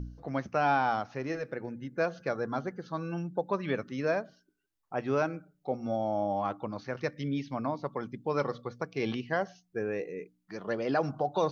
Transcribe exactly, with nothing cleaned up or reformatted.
como esta serie de preguntitas que además de que son un poco divertidas, ayudan como a conocerte a ti mismo, ¿no? O sea, por el tipo de respuesta que elijas, te de- que revela un poco